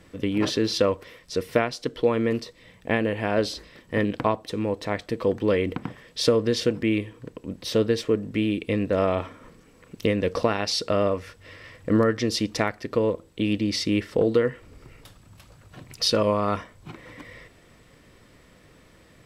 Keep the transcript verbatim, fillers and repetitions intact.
the uses. So it's a fast deployment, and it has an optimal tactical blade. So this would be so this would be in the in the class of emergency tactical E D C folder. So uh